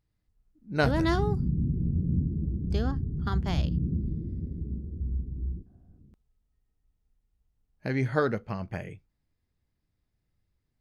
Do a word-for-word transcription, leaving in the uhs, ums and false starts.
Nothing. Do I know? Do I? Pompeii. Have you heard of Pompeii?